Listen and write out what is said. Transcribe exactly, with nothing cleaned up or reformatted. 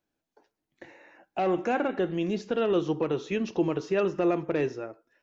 El càrrec administra les operacions comercials de l'empresa.